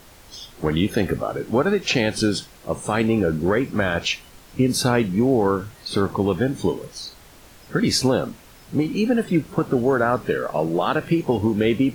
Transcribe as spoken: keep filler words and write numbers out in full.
When you think about it, what are the chances of finding a great match inside your circle of influence? Pretty slim. I mean, even if you put the word out there, a lot of people who may be